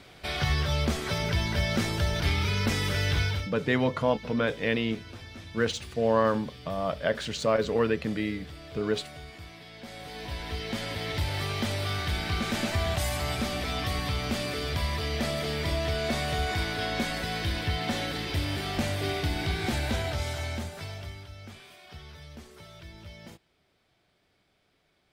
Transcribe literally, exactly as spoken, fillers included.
But they will complement any wrist forearm uh, exercise, or they can be the wrist.